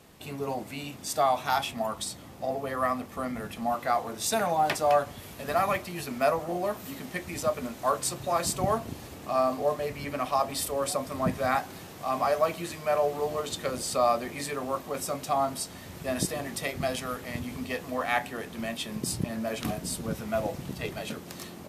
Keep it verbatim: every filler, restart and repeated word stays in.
making little V-style hash marks all the way around the perimeter to mark out where the center lines are. And then I like to use a metal ruler. You can pick these up in an art supply store um, or maybe even a hobby store or something like that. Um, I like using metal rulers because uh, they're easier to work with sometimes than a standard tape measure, and you can get more accurate dimensions and measurements with a metal tape measure.